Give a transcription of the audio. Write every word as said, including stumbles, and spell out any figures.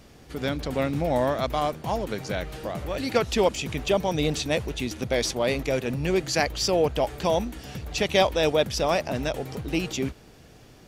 For them to learn more about all of Exact products? Well, you've got two options. You can jump on the internet, which is the best way, and go to new exact saw dot com, check out their website, and that will lead you